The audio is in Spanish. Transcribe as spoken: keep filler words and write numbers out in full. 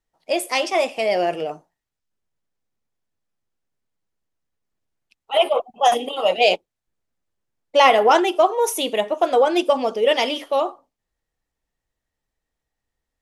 Es, ahí ya dejé de verlo. Ahora es como un padrino bebé. Claro, Wanda y Cosmo sí, pero después cuando Wanda y Cosmo tuvieron al hijo,